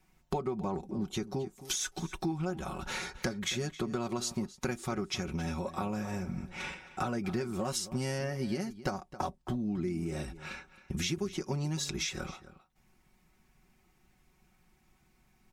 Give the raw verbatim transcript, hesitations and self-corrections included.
podobalo útěku, v skutku hledal. Takže to byla vlastně trefa do černého, ale... Ale kde vlastně je ta Apulie? V životě o ní neslyšel.